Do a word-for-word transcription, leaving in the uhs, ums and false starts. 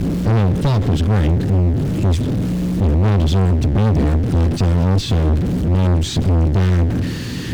I thought was great, and he's you know, well deserved to be there, but uh, also knows uh, Dad